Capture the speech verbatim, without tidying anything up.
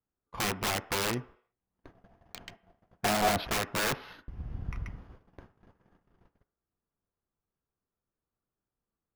called BlackBerry. And I want to select this.